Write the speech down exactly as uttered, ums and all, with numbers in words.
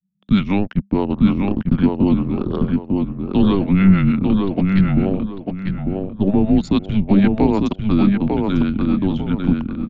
Des gens qui parlent, des gens qui téléphonent, dans la rue, dans la rue, tranquillement. Normalement, ça, tu ne voyais pas, ça, tu ne voyais pas, dans une époque.